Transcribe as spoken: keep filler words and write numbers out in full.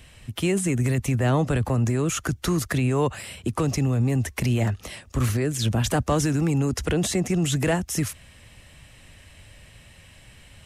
riqueza e de gratidão para com Deus que tudo criou e continuamente cria. Por vezes basta a pausa de um minuto para nos sentirmos gratos e